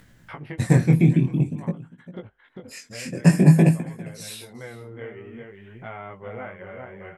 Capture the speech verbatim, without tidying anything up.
học những đấy, đấy, đấy cũng có một cái đấy cũng nên lưu ý. À, với lại với lại